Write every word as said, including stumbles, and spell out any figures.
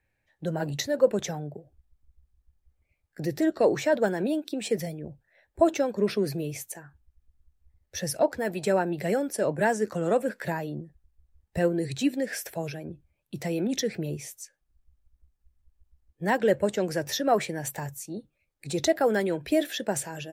do magicznego pociągu. Gdy tylko usiadła na miękkim siedzeniu, pociąg ruszył z miejsca. Przez okna widziała migające obrazy kolorowych krain, pełnych dziwnych stworzeń i tajemniczych miejsc. Nagle pociąg zatrzymał się na stacji, gdzie czekał na nią pierwszy pasażer.